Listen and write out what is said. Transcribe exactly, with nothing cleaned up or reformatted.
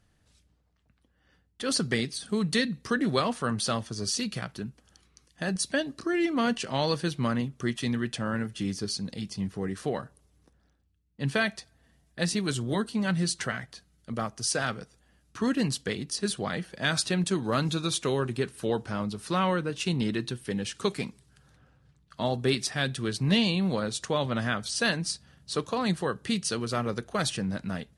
Joseph Bates, who did pretty well for himself as a sea captain, had spent pretty much all of his money preaching the return of Jesus in eighteen forty-four. In fact, as he was working on his tract about the Sabbath, Prudence Bates, his wife, asked him to run to the store to get four pounds of flour that she needed to finish cooking. All Bates had to his name was twelve and a half cents, so calling for a pizza was out of the question that night.